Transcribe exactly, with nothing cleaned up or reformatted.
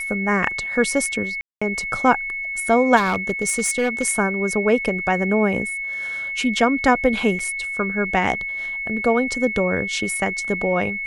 than that, her sisters began to cluck so loud that the sister of the sun was awakened by the noise. She jumped up in haste from her bed, and going to the door, she said to the boy,